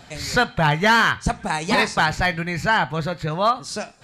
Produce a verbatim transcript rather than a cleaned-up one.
Sebaya. Sebaya. Ini bahasa Indonesia, bahasa Jawa. Se